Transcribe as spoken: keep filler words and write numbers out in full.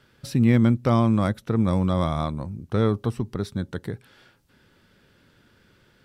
Asi nie je mentálna extrémna únava, áno. To, je, to sú presne také